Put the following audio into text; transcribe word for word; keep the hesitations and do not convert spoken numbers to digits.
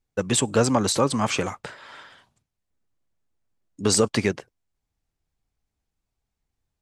لبسه الجزمه الستارز ما يعرفش يلعب. بالظبط كده.